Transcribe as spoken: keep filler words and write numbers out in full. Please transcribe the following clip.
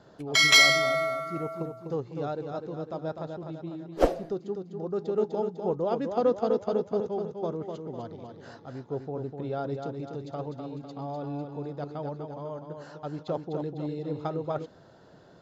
চিরক্ষুব্ধ here গাতুরতা ব্যথা শুনিবি কিন্তু চুপ বড় চোর কম্পন আমি থর থর থর থর পরশ কুমারী আমি গোপন প্রিয়ার চরিত ছাহনি ছাল করে দেখা অনঘন আমি চপল মেয়ের ভালোবাসা